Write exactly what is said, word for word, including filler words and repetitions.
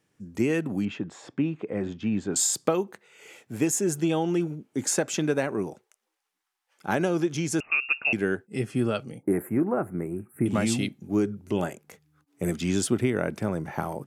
did, we should speak as Jesus spoke. This is the only exception to that rule. I know that Jesus, Peter, if you love me, if you love me, feed my sheep, would blank. And if Jesus would hear, I'd tell him how